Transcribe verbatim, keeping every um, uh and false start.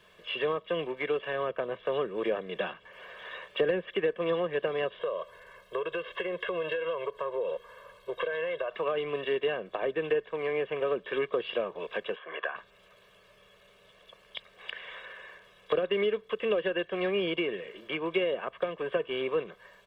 지정학적 무기로 사용할 가능성을 우려합니다. 젤렌스키 대통령은 회담에 앞서 노르드 스트림 투 문제를 언급하고 우크라이나의 나토 가입 문제에 대한 바이든 대통령의 생각을 들을 것이라고 밝혔습니다. 브라디미르 푸틴 러시아 대통령이 일 일 미국의 아프간 군사 개입은